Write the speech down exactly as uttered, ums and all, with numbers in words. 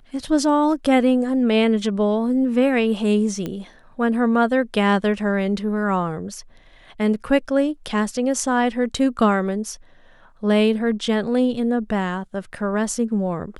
It was all getting unmanageable and very hazy when her mother gathered her into her arms, and quickly casting aside her two garments, laid her gently in a bath of caressing warmth.